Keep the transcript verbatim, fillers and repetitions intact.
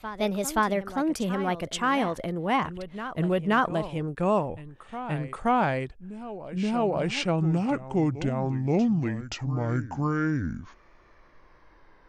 Then his father clung to him like a child and wept, and would not let him go, and cried, "Now I shall not go down lonely to my grave."